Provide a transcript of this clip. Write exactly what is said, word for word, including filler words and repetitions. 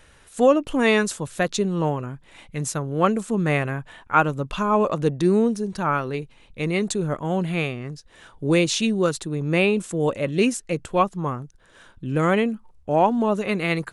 For the plans for fetching Lorna in some wonderful manner out of the power of the Doones entirely and into her own hands, where she was to remain for at least a twelvemonth, learning all Mother and Annie